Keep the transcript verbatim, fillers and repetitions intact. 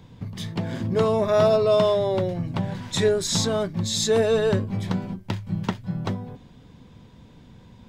Know how long till sunset.